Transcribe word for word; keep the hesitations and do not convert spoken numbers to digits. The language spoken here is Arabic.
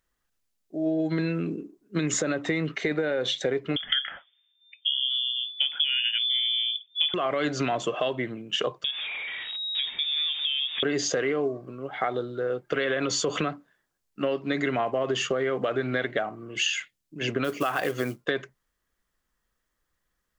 ومن من سنتين كده اشتريت العرايدز مع صحابي مش اكتر. الطريق السريع وبنروح على الطريق العين السخنة، نقعد نجري مع بعض شوية وبعدين نرجع. مش مش بنطلع ايفنتات